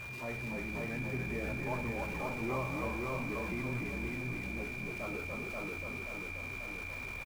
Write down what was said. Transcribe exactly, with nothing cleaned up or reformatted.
Zeichen,